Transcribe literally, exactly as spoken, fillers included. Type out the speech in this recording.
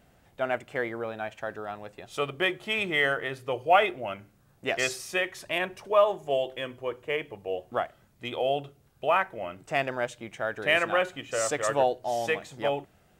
Don't have to carry your really nice charger around with you. So the big key here is the white one yes. is six and twelve volt input capable. Right. The old black one, Tandem Rescue charger, Tandem is Rescue charger, six volt only. Six yep. volt.